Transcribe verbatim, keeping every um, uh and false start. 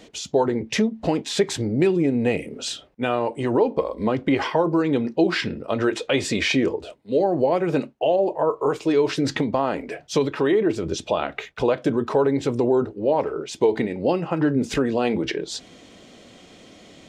sporting two point six million names. Now, Europa might be harboring an ocean under its icy shield, more water than all our earthly oceans combined. So the creators of this plaque collected recordings of the word water spoken in one hundred three languages.